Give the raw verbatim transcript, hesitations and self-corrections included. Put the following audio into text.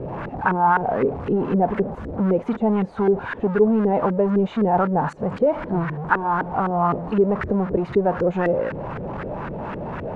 A i, i napríklad Mexičania sú druhý najobeznejší národ na svete. A, a jednak k tomu prispieva to, že